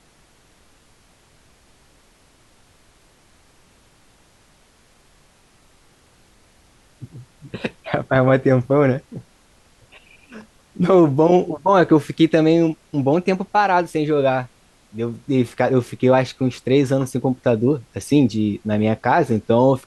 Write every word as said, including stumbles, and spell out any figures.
Já faz um tempão, né? Não, o bom, o bom é que eu fiquei também um, um bom tempo parado sem jogar. Eu, eu, ficar, eu fiquei, eu acho que uns três anos sem computador, assim, de, na minha casa, então